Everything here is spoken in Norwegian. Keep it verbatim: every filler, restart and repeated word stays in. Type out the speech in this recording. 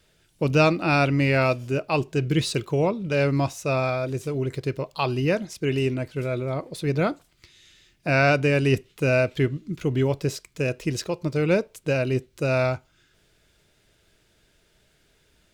Och den är med alltid brysselkål. Det är massa lite olika typer av alger, spirulina, chlorella och så vidare. Det är lite probiotiskt tillskott naturligt. Det är lite